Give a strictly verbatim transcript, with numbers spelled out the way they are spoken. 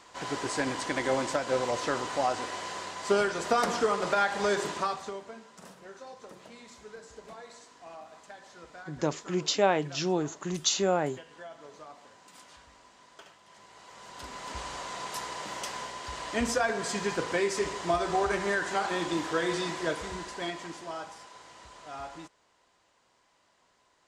to put this in. It's going to go inside their little server closet. So there's a thumb screw on the back of this that pops open. There's also keys for this device uh, attached to the back. Да включай, Джой, включай. Inside we see just a basic motherboard in here. It's not anything crazy. You got a few expansion slots. Uh,